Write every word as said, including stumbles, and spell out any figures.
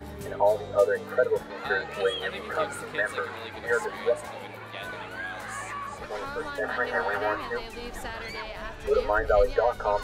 and all the other incredible features when you become a member. We are disrupting the twenty-first century, and we want you. Go to mind valley dot com